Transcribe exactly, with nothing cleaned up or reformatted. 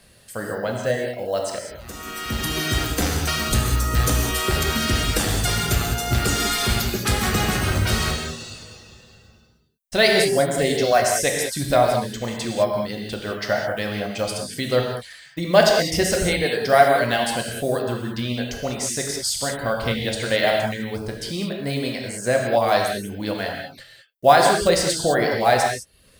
for your Wednesday. Let's go. Today is Wednesday, July sixth, two thousand twenty-two. Welcome into Dirt Tracker Daily. I'm Justin Fiedler. The much-anticipated driver announcement for the Rudeen twenty-six sprint car came yesterday afternoon with the team naming Zeb Wise the new wheelman. Wise replaces Corey Elias,